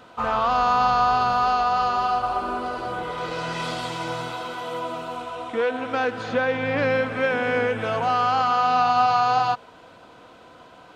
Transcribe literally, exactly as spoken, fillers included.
كلمة شيب الراس